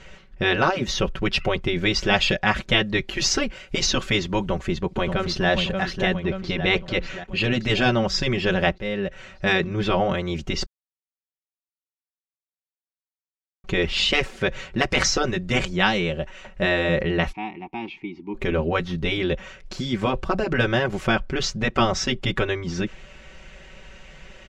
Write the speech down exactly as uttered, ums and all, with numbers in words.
euh, live sur twitch.tv slash arcadeqc et sur Facebook, donc facebook.com slash arcade de Québec. Je l'ai déjà annoncé, mais je le rappelle, euh, nous aurons un invité spécial. Chef, la personne derrière euh, la, la page Facebook Le Roi du Dale, qui va probablement vous faire plus dépenser qu'économiser.